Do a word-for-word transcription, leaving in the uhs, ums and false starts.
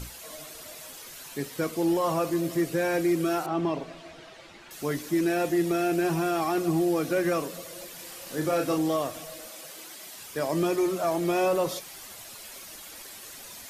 اتقوا الله بامتثال ما أمر واجتناب ما نهى عنه وزجر. عباد الله، اعملوا الأعمال